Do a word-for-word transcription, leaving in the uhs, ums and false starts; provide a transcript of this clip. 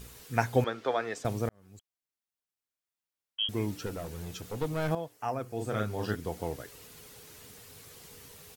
na komentovanie samozrejme musí Google Chat alebo niečo podobného, ale pozerať môže kdokoľvek.